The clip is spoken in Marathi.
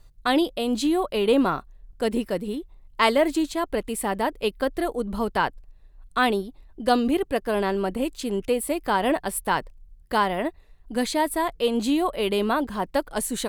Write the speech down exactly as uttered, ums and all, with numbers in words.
आणि एंजियोएडेमा कधीकधी ॲलर्जीच्या प्रतिसादात एकत्र उद्भवतात आणि गंभीर प्रकरणांमध्ये चिंतेचे कारण असतात, कारण घशाचा एंजियोएडेमा घातक असू शकतो.